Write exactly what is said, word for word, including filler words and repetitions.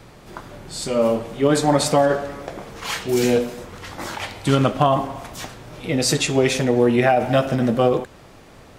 So you always want to start with doing the pump in a situation where you have nothing in the boat.